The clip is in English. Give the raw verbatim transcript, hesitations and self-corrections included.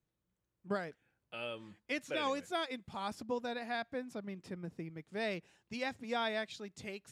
Right. Um, it's no, anyway. It's not impossible that it happens. I mean, Timothy McVeigh, the F B I actually takes